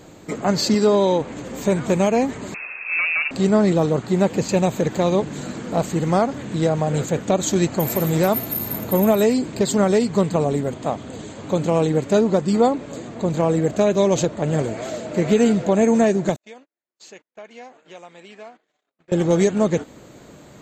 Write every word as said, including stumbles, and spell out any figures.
Han sido centenares y las lorquinas que se han acercado a firmar y a manifestar su disconformidad con una ley que es una ley contra la libertad, contra la libertad educativa, contra la libertad de todos los españoles, que quiere imponer una educación sectaria y a la medida del gobierno que